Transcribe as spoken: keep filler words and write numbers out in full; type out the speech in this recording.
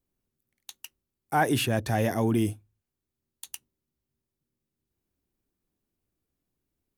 Aisha ta yi aure.